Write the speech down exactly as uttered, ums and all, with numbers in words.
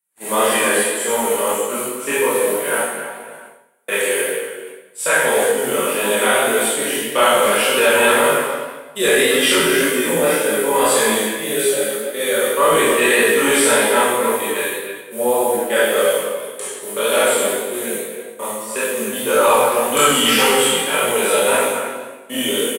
Immagine la situation dans toutes ces possibilités. Et ça conclut en général de ce que j'ai peur comme achat dernièrement. Il y a des chats de jeux vidéo, moi je ne l'avais pas mentionné ici, ça coûtait, un était deux cinquante, l'autre était trois ou quatre dollars. Au total, ça a coûté trente-sept ou huit dollars pour deux mini-jeux, c'est quand même raisonnable. Puis,